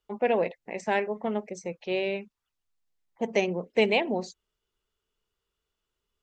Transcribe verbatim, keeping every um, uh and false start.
pero bueno, es algo con lo que sé que, que tengo, tenemos.